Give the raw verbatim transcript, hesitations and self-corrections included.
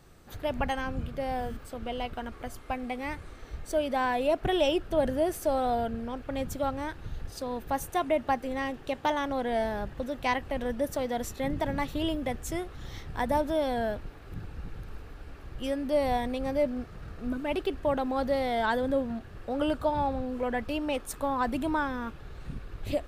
Subscribe button அமைக்கிட்டு so bell ஐக்கானை press பண்ணிடுங்க. So இது ஏப்ரல் எயித் வருது, ஸோ நோட் பண்ணி வச்சுக்கோங்க. ஸோ ஃபஸ்ட் அப்டேட் பார்த்தீங்கன்னா கெப்பலான்னு ஒரு புது கேரக்டர் இருக்குது. ஸோ இதோட ஸ்ட்ரென்த் என்னன்னா ஹீலிங் டச்சு. அதாவது இது வந்து நீங்கள் வந்து மெடிக்கிட் போடும் போது அது வந்து உங்களுக்கும் உங்களோட டீம்மேட்ஸ்க்கும் அதிகமாக